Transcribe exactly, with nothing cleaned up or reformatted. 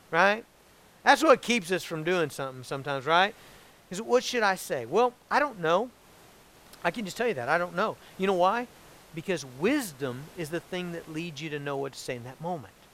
right? That's what keeps us from doing something sometimes, right? Is what should I say? Well, I don't know. I can just tell you that. I don't know. You know why? Because wisdom is the thing that leads you to know what to say in that moment.